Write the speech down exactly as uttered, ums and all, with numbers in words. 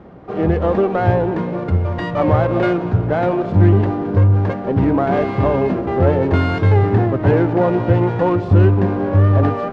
Any other man, I might live down the street, and you might call me friend. But there's one thing for certain, and it's